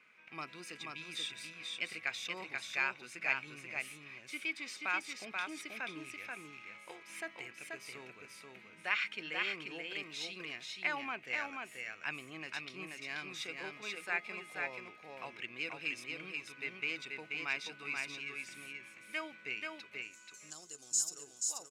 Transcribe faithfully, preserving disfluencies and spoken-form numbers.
Uma dúzia de, Uma bichos, dúzia de bichos, entre cachorros, entre cachorros gatos, e galinhas, galinhas, divide o espaço, divide o espaço com quinze, com quinze famílias, ou setenta, ou setenta pessoas. pessoas. Dark Lane, ou Pretinha, é uma delas. É uma delas. A menina de, a menina quinze, de anos chegou anos, com o Isaac no, colo, no colo, ao primeiro reis-mundo, bebê de pouco mais de dois meses. Deu o peito. Deu o peito. Não demonstrou. Não demonstrou.